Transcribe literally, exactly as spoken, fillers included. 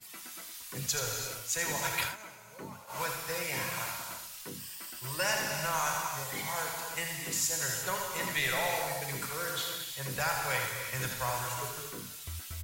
and to say, well, I kind of want what they have. Let not your heart envy sinners. Don't envy at all. We've been encouraged in that way in the Proverbs.